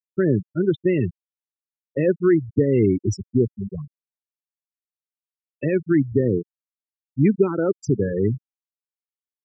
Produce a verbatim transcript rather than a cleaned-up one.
Friends, understand, every day is a gift from God. Every day. You got up today,